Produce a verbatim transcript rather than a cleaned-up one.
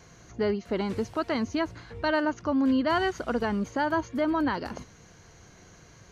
de diferentes potencias para las comunidades organizadas de monagas.